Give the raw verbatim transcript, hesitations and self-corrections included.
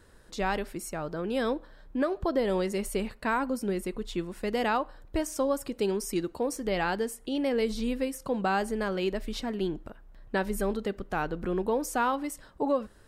Diário Oficial da União, não poderão exercer cargos no Executivo Federal pessoas que tenham sido consideradas inelegíveis com base na lei da ficha limpa. Na visão do deputado Bruno Gonçalves, o governo